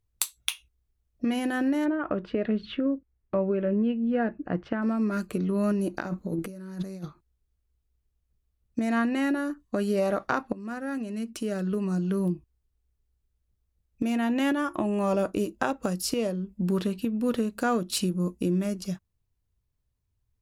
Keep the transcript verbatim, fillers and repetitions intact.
Min anena ocito icuk owilo nyig yat acama ma kilwongo ni apple gin aryo min anena oyero apple ma rangine tye alum alum min anena ongolo i apple acel bute ki bute ka ocibo i meja.